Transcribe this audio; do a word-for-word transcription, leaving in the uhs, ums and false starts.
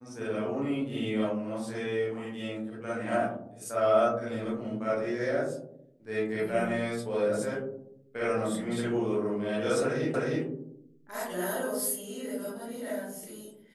de la uni y aún no sé muy bien qué planear. Estaba teniendo como un par de ideas de qué planes poder hacer, pero no estoy muy seguro. ¿Me ayudas a elegir? ¿A elegir? Ah, claro, sí, de todas maneras, sí.